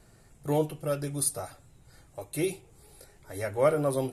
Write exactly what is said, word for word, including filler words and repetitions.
pronto para degustar, ok? Aí agora nós vamos